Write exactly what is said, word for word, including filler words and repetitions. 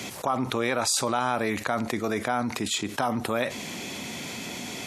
Quanto era solare il Cantico dei Cantici, tanto è